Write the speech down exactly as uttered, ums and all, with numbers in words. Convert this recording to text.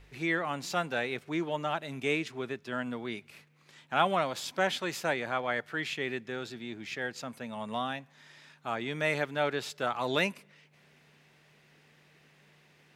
here on Sunday if we will not engage with it during the week. And I want to especially tell you how I appreciated those of you who shared something online. Uh, you may have noticed uh, a link